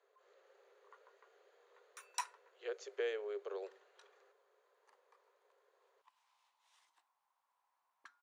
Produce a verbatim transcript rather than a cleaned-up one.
Я тебя и выбрал.